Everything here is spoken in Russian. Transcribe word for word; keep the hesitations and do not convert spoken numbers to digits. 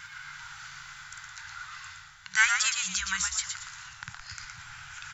Дайте видимость.